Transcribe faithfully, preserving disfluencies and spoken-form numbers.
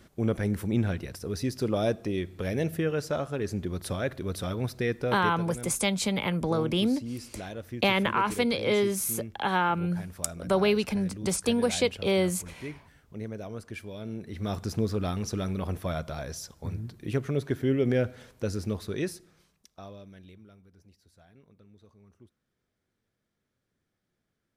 Unabhängig vom Inhalt jetzt. Aber siehst du Leute, die brennen für ihre Sache, die sind überzeugt, Überzeugungstäter. Um, with distension and bloating. And often is, um, the way we can distinguish it is, und ich habe mir damals geschworen, ich mache das nur so lange, solange noch ein Feuer da ist. Und ich habe schon das Gefühl bei mir, dass es noch so ist, aber mein Leben lang wird es nicht so sein und dann muss auch irgendwann Schluss.